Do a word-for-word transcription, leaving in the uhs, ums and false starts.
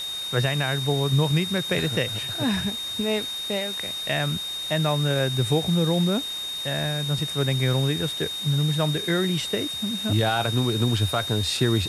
We zijn daar bijvoorbeeld nog niet met P D T. nee, nee oké. Okay. Um, en dan uh, de volgende ronde. Uh, dan zitten we denk ik in ronde drie. Dat is de, noemen ze dan de early stage? Ja, dat noemen, dat noemen ze vaak een Series